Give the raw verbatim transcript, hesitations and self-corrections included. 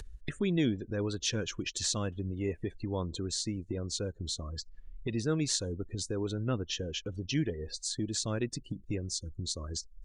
If we knew that there was a church which decided in the year fifty-one to receive the uncircumcised, it is only so because there was another church of the Judaists who decided to keep the uncircumcised